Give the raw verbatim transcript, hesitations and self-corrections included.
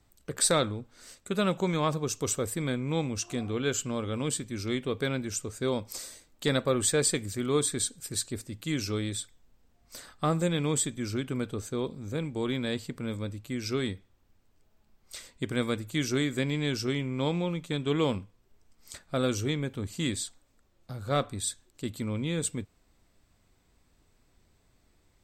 Εξάλλου, και όταν ακόμη ο άνθρωπος προσπαθεί με νόμους και εντολές να οργανώσει τη ζωή του απέναντι στο Θεό και να παρουσιάσει εκδηλώσεις θρησκευτικής ζωής, αν δεν ενώσει τη ζωή του με το Θεό, δεν μπορεί να έχει πνευματική ζωή. Η πνευματική ζωή δεν είναι ζωή νόμων και εντολών, αλλά ζωή μετοχής, αγάπης και κοινωνίας με